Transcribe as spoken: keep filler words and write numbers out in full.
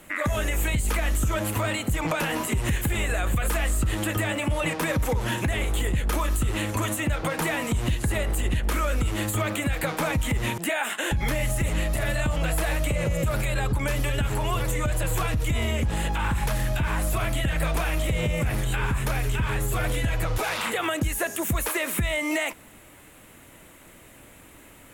Oni frescat, short parity mbaranti Fila, Versace, Giordani, Mori, Pepo Nike, Gucci, Gucci na Pardani Jeti, Broni, Swagi na Kabaki Dia, Meji, Tala unga sake Kutoke la kumendo na kumutu yote swagi Ah, ah, Swagi na Kabaki Ah, ah, Swagi na Kabaki Yamangisa two four seven neck